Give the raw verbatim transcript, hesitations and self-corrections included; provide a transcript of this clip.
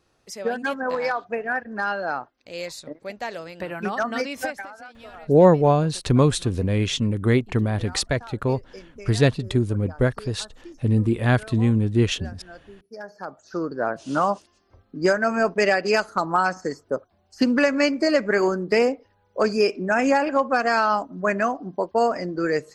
Se va Yo no me voy a operar nada. Eso, cuéntalo, venga. Pero no, no dice este señor. War was, to most of the nation, a great dramatic spectacle presented to them at breakfast and in the afternoon editions. Noticias absurdas, ¿no? Yo no me operaría jamás esto. Simplemente le pregunté, oye, ¿no hay algo para, bueno, un poco endurecer